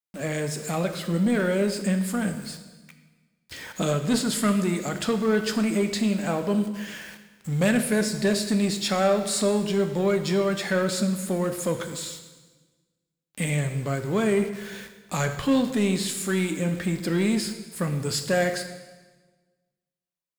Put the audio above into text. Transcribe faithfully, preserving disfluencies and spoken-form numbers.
as Alex Ramirez and Friends. Uh, this is from the October twenty eighteen album, Manifest Destiny's Child, Soldier, Boy George Harrison, Ford Focus. And by the way, I pulled these free M P threes from the Stax